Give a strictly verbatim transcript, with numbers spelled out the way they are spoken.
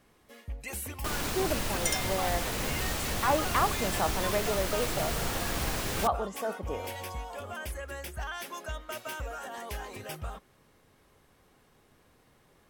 To the point where I ask myself on a regular basis, what would Ahsoka do?